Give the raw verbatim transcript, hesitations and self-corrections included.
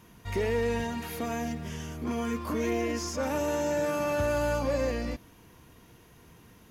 Can't find my quiz away.